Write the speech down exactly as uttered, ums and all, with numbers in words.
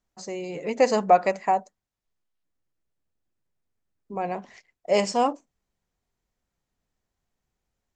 Sí, ¿viste esos bucket hat? Bueno, eso,